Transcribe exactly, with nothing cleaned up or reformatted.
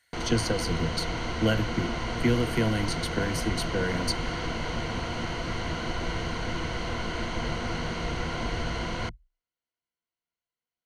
just as it is. Let it be. Feel the feelings, experience the experience.